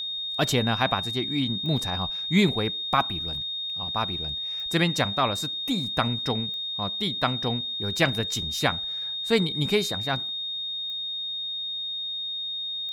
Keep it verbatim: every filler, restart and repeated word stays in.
而且呢还把这些运木材、哦、运回巴比伦、哦、巴比伦这边讲到了是地当中、哦、地当中有这样的景象，所以 你, 你可以想象